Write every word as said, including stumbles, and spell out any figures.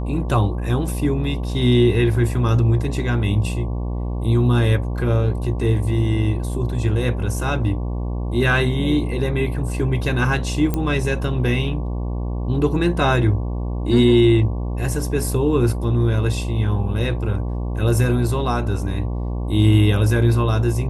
Então, é um filme que ele foi filmado muito antigamente, em uma época que teve surto de lepra, sabe? E aí ele é meio que um filme que é narrativo, mas é também um documentário. Uhum. E essas pessoas, quando elas tinham lepra, elas eram isoladas, né? E elas eram isoladas em